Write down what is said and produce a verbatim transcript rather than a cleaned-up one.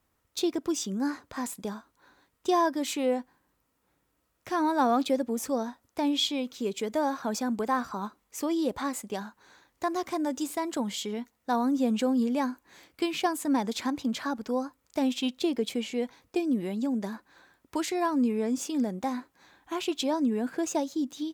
这个不行啊 ，pass 掉。第二个是，看完老王觉得不错，但是也觉得好像不大好，所以也 pass 掉。当他看到第三种时，老王眼中一亮，跟上次买的产品差不多，但是这个却是对女人用的，不是让女人性冷淡，而是只要女人喝下一滴